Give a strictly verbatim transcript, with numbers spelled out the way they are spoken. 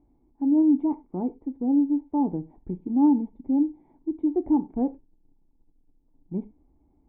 And young Jack writes as well as his father. Pretty nigh, Mister Tim, which is a comfort. Miss